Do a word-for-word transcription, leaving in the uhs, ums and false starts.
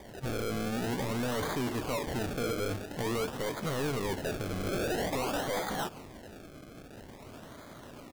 Um, I'm now a senior doctor instead of a red fox. No, I am a red fox. Black fox.